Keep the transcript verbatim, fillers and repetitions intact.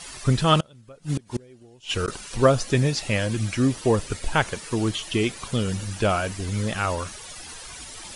Quintana unbuttoned the gray wool shirt, thrust in his hand, and drew forth the packet for which Jake Clune had died within the hour.